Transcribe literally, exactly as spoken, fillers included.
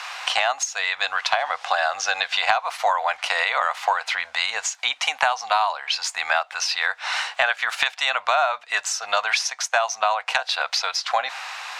can save in retirement plans, and if you have a four oh one k or a four oh three b, it's eighteen thousand dollars is the amount this year, and if you're fifty and above, it's another six thousand dollars catch-up, so it's twenty